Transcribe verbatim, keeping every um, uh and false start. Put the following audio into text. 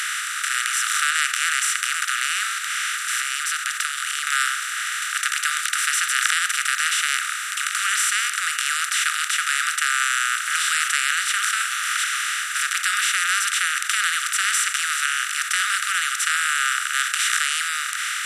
אני זוכה להגיע להישגים גדולים, ואם זאת בתור אימא, אתה פתאום תופס את זה אחרת, כי אתה יודע שעם כל הישג מגיעות שעות שבהם אתה לא רואה את הילד שלך, ופתאום השאלה הזאת של, כן, אני רוצה הישגים, אבל יותר מהכל אני רוצה להרגיש חיים